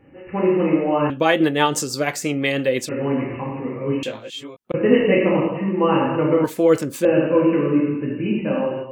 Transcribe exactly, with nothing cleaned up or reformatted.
twenty twenty-one, Biden announces vaccine mandates are going to come through OSHA. But then it takes almost two months, November fourth and fifth, OSHA releases the details